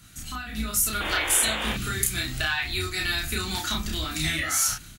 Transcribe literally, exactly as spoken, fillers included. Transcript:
It's part of your sort of like self-improvement that you're going to feel more comfortable on camera. Yes.